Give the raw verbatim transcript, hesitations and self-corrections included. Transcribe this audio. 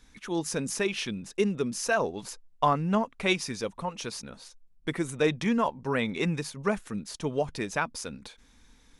Actual sensations in themselves are not cases of consciousness, because they do not bring in this reference to what is absent.